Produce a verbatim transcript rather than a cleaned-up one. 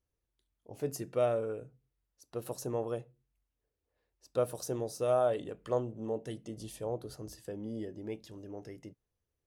En fait, c'est pas, euh, c'est pas forcément vrai. C'est pas forcément ça. Il y a plein de mentalités différentes au sein de ces familles. Il y a des mecs qui ont des mentalités